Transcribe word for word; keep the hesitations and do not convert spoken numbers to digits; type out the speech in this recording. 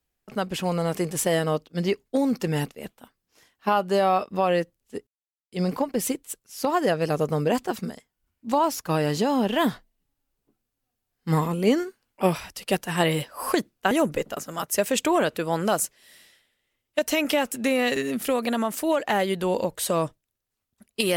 den här personen att inte säga något, men det är ont i mig att veta. Hade jag varit i min kompis sits så hade jag velat att de berättar för mig. Vad ska jag göra? Malin? Oh, jag tycker att det här är skitajobbigt alltså, Mats. Jag förstår att du våndas. Jag tänker att det, frågorna man får är ju då också, är